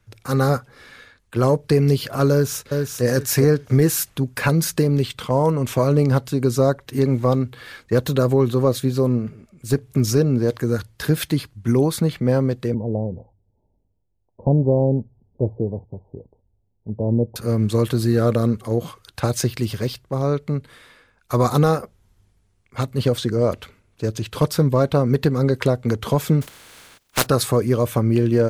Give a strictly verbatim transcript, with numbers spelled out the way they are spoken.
Anna, glaub dem nicht alles, der erzählt Mist, du kannst dem nicht trauen. Und vor allen Dingen hat sie gesagt, irgendwann, sie hatte da wohl sowas wie so einen siebten Sinn. Sie hat gesagt, triff dich bloß nicht mehr mit dem alleine. Kann sein, dass dir was passiert. Und damit ähm, sollte sie ja dann auch tatsächlich Recht behalten. Aber Anna hat nicht auf sie gehört. Sie hat sich trotzdem weiter mit dem Angeklagten getroffen, hat das vor ihrer Familie